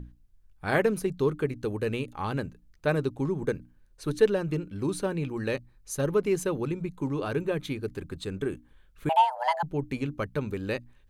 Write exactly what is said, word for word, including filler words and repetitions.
ஆடம்ஸைத் தோற்கடித்த உடனே ஆனந்த் தனது குழுவுடன் சுவிட்சர்லாந்தின் லூசானில் உள்ள சர்வதேச ஒலிம்பிக் குழு அருங்காட்சியகத்திற்குச் சென்று ஃபிடே உலகப் போட்டியில் பட்டம் வெல்ல